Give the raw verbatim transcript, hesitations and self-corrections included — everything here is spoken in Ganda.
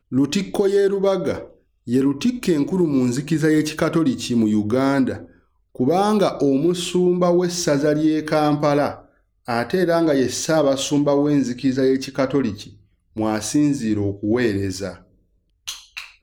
Lutikko y'e Lubaga ye lutikko enkulu mu nzikiza y'ekikatoliki mu Uganda kubanga omusumba w'essaza ly'e Kampala ate era nga ye ssaabasumba w'enzikiza y'ekikatoliki mw'asinziira okuweereza.